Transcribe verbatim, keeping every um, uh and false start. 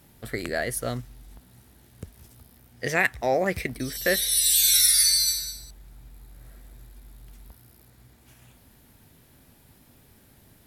for you guys, so. Is that all I could do with this?